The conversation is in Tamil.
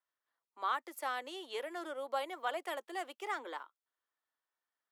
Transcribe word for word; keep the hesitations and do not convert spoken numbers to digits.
மாட்டு சாணி இருநூறு ரூபாய்னு வலைத்தளத்துல விக்கிறாங்களா?